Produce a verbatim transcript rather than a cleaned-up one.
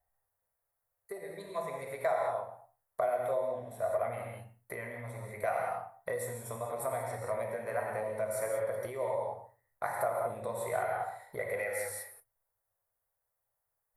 tiene el mismo significado para todo el mundo, o sea, para mí, tiene el mismo significado. Es, son dos personas que se prometen delante de un tercero testigo a estar juntos y a, y a quererse.